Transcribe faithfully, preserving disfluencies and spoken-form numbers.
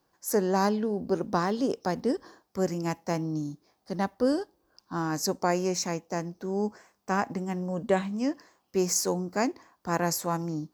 selalu berbalik pada peringatan ni. Kenapa? Ha, supaya syaitan tu tak dengan mudahnya pesongkan para suami.